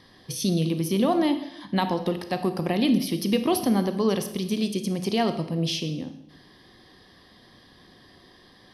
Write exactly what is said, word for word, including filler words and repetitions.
синие либо зеленые, на пол только такой ковролин, и все. Тебе просто надо было распределить эти материалы по помещению.